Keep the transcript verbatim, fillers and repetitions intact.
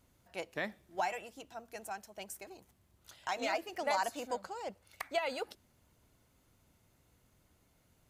Okay. Why don't you keep pumpkins on until Thanksgiving? I mean, yeah, I think a lot of people true. could. Yeah, you